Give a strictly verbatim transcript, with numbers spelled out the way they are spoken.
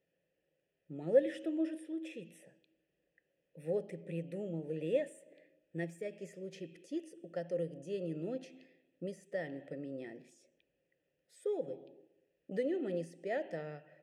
Мало ли что может случиться. Вот и придумал лес на всякий случай птиц, у которых день и ночь местами поменялись. Совы. Днем они спят, а